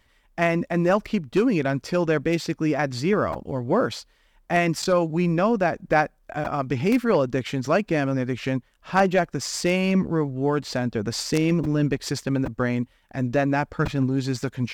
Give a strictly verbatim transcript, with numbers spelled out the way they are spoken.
And, and they'll keep doing it until they're basically at zero or worse. And so we know that that uh, behavioral addictions like gambling addiction hijack the same reward center, the same limbic system in the brain, and then that person loses the control